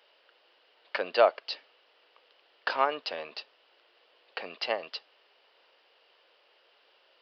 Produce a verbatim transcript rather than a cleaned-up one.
conduct, content, content.